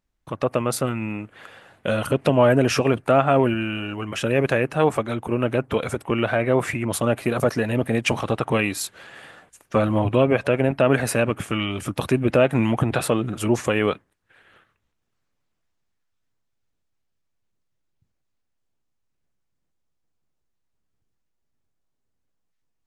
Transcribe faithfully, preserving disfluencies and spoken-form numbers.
مخططة مثلا آه، خطة معينة للشغل بتاعها وال- والمشاريع بتاعتها، وفجأة الكورونا جت وقفت كل حاجة، وفي مصانع كتير قفلت لأن هي ما كانتش مخططة كويس. فالموضوع بيحتاج إن أنت عامل حسابك في ال- في التخطيط بتاعك إن ممكن تحصل ظروف في أي وقت.